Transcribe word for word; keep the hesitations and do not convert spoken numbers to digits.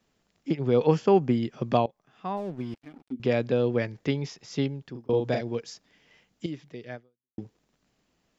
It will also be about how we help together when things seem to go backwards, if they ever do.